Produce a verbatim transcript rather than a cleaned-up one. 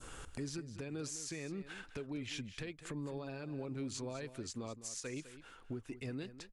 Is it then a sin that we should take from the land one whose life is not safe within it?